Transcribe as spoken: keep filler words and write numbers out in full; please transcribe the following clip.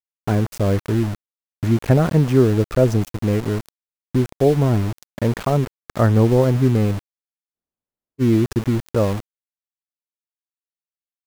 I am sorry for you. If you cannot endure the presence of neighbors whose whole minds and conduct are noble and humane, for you to do so